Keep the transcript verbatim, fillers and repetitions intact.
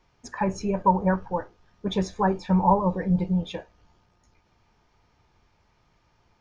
Kaisiepo Airport, which has flights from all over Indonesia.